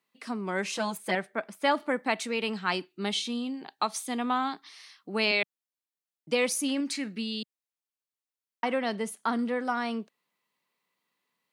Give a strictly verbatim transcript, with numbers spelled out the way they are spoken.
commercial self self-perpetuating hype machine of cinema where there seemed to be, I don't know, this underlying